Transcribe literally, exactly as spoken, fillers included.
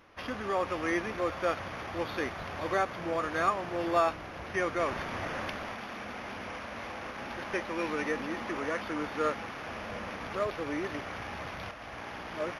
Should be relatively easy, but uh, we'll see. I'll grab some water now and we'll uh, see how it goes. This takes a little bit of getting used to, but actually was uh, relatively easy. No, this